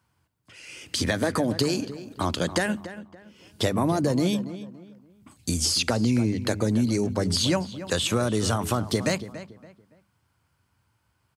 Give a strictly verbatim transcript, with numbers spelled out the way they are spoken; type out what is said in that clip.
Puis il m'avait conté, entre-temps, qu'à un moment donné, il dit, tu connu, t'as connu les Léopold Dion, le tueur des enfants de Québec?